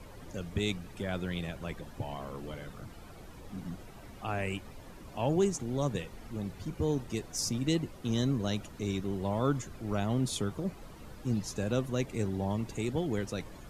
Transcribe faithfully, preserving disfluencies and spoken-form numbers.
a big gathering at like a bar or whatever, mm-hmm. I always love it when people get seated in like a large round circle instead of like a long table where it's like